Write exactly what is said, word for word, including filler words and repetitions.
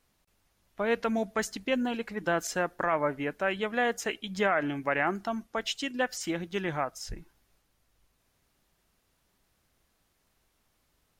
Поэтому постепенная ликвидация права вето является идеальным вариантом почти для всех делегаций.